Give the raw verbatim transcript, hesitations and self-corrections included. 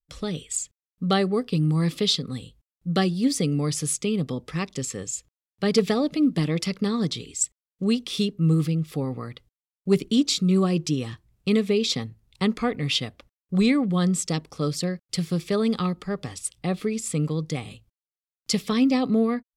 place, by working more efficiently, by using more sustainable practices, by developing better technologies. We keep moving forward. With each new idea, innovation, and partnership, we're one step closer to fulfilling our purpose every single day. To find out more,